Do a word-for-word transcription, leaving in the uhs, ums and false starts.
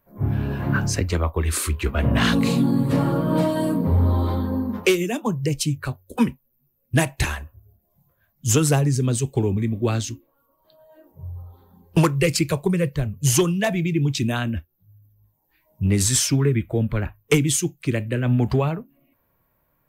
sajja bakole effujjo bannange. Era mu ddakiika kumi na ttaano zo zaali zimaze okukola omulimu gwazo. Mu ddakiika kumi na ttaano zonna bibiri mu kinaana ne zisuula ebikompola ebisukkira ddala mu mutwalo